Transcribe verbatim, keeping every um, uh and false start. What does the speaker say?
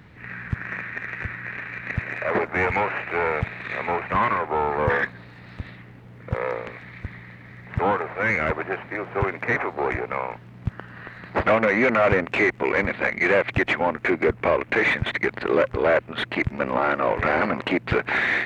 That would be a most, uh, a most honorable uh, uh, sort of thing. I would just feel so incapable, you know. No, no, you're not incapable of anything. You'd have to get you one or two good politicians to get the Latins, keep them in line all the time, and keep the